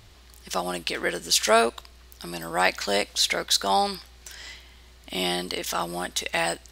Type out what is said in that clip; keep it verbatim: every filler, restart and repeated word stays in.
If I want to get rid of the stroke, I'm going to right click, stroke's gone. And if I want to add